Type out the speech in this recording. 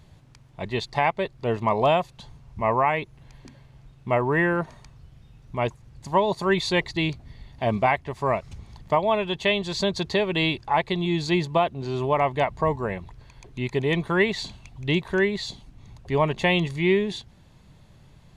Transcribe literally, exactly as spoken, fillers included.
I just tap it. There's my left, my right, my rear, my full three sixty, and back to front. If I wanted to change the sensitivity, I can use these buttons as what I've got programmed. You can increase, decrease. If you want to change views,